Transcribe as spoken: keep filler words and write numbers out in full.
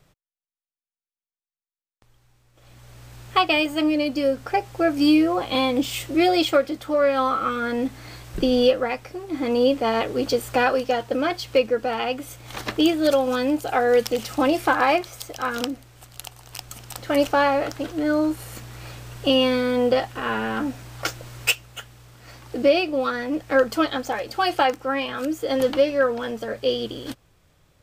Hi guys, I'm going to do a quick review and sh really short tutorial on the raccoon honey that we just got. We got the much bigger bags. These little ones are the twenty-fives, um, twenty-five I think mils, and uh, the big one, or twenty, I'm sorry, twenty-five grams, and the bigger ones are eighty.